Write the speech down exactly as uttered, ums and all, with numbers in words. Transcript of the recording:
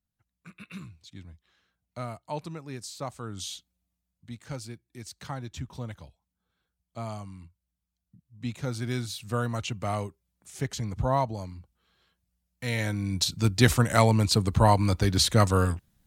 excuse me, uh, ultimately it suffers because it it's kind of too clinical. Um, because it is very much about fixing the problem, and the different elements of the problem that they discover